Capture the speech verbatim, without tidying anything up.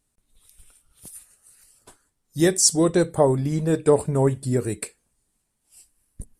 Jetzt wurde Pauline doch neugierig.